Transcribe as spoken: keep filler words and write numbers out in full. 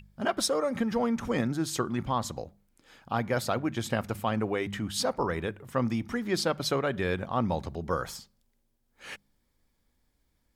An episode on conjoined twins is certainly possible. I guess I would just have to find a way to separate it from the previous episode I did on multiple births.